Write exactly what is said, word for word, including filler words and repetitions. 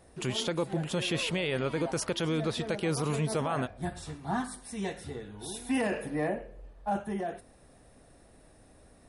Czyli z czego publiczność się śmieje, dlatego te skecze były dosyć takie zróżnicowane. Jak się masz, przyjacielu? Świetnie, a ty jak...